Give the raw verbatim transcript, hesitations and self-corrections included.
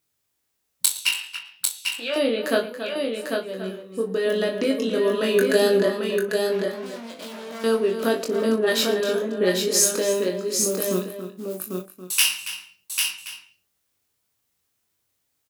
Yoy ka yoy ka ubera did loma Uganda Uganda where we part of the national resistance movement.